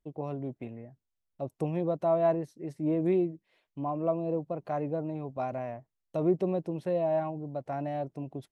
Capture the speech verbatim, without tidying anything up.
Alcohol भी P लिया। अब तुम ही बताओ यार, इस इस ये भी मामला मेरे ऊपर कारीगर नहीं हो पा रहा है। तभी तो मैं तुमसे आया हूँ कि बताने यार, तुम कुछ